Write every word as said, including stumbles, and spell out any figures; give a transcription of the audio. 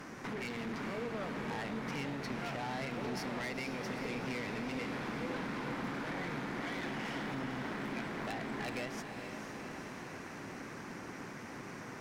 and I intend to try and do some writing or something here in a minute. That, I guess.